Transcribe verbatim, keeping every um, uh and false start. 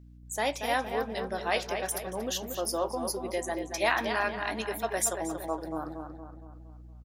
Seither wurden im Bereich der gastronomischen Versorgung sowie der Sanitäranlagen einige Verbesserungen vorgenommen.